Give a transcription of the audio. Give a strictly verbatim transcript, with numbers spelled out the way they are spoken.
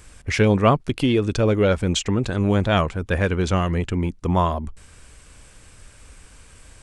Michel dropped the key of the telegraph instrument and went out at the head of his army to meet the mob.